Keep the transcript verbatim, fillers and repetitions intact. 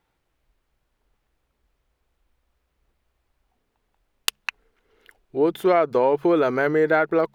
Wotua dɔwɔƒewo le memaɖa kple